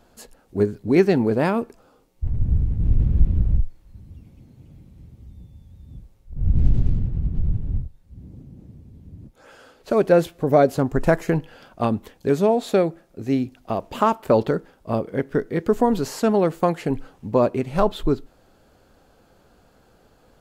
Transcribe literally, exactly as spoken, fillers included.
with, with and without. So it does provide some protection. Um, there's also the uh, pop filter. Uh, it, per it performs a similar function, but it helps with